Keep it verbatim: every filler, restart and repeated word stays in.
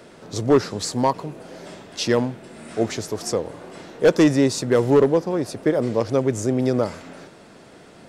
с большим смаком, чем общество в целом. Эта идея себя выработала, и теперь она должна быть заменена.